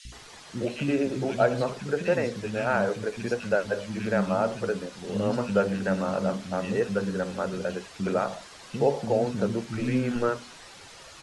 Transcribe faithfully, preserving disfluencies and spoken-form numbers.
E que o- as nossas preferências, né? Ah, eu prefiro a cidade de Gramado, por exemplo. Eu amo a cidade de Gramado, amei a cidade de Gramado, aliás, fui lá, por conta do clima,